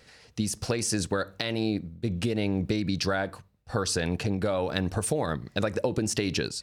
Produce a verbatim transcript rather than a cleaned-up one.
these places where any beginning baby drag person can go and perform, and like the open stages.